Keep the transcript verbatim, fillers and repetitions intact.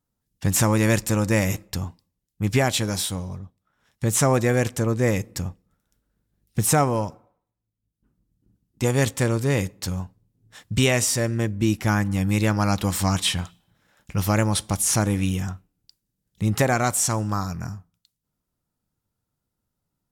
Pensavo di avertelo detto. Mi piace da solo. Pensavo di avertelo detto. Pensavo di avertelo detto. B S M B cagna, mi riama la tua faccia. Lo faremo spazzare via. L'intera razza umana.